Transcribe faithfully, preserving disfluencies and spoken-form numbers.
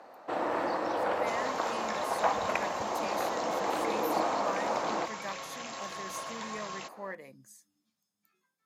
The band gained a solid reputation for faithful live reproduction of their studio recordings.